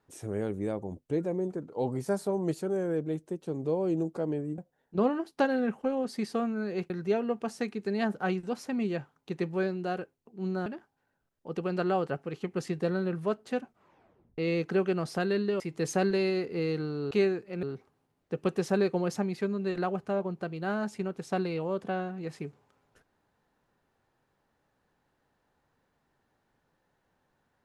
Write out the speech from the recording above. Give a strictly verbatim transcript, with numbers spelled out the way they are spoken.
Se me había olvidado completamente. O quizás son misiones de PlayStation dos y nunca me di. No, no, no están en el juego. Si son. Es que el diablo pasa que tenías. Hay dos semillas que te pueden dar una o te pueden dar la otra. Por ejemplo, si te dan el Butcher, eh, creo que no sale el león. Si te sale el. Que en el después te sale como esa misión donde el agua estaba contaminada, si no te sale otra y así.